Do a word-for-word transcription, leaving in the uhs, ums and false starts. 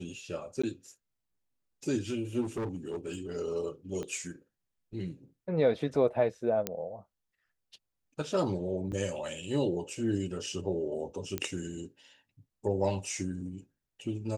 一下，这这也是就是说旅游的一个乐趣。嗯，那你有去做泰式按摩吗？泰式按摩没有哎、欸因为我去的时候我都是去观光区，就是那